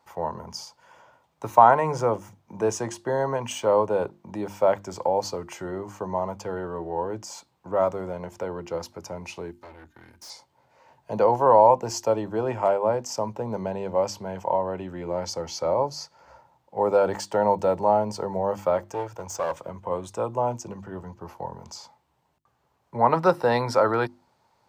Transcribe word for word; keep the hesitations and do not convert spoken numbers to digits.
performance. The findings of this experiment show that the effect is also true for monetary rewards, rather than if they were just potentially better grades. And overall, this study really highlights something that many of us may have already realized ourselves, or that external deadlines are more effective than self-imposed deadlines in improving performance. One of the things I really